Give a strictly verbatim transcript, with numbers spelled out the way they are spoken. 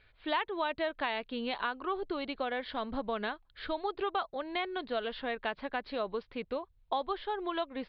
flat water কায়াকিংয়ে আগ্রহ তৈরি করার সম্ভাবনা সমুদ্র বা অন্যান্য জলাশয়ের কাছাকাছি অবস্থিত অবসরমূলক রিসোর্ট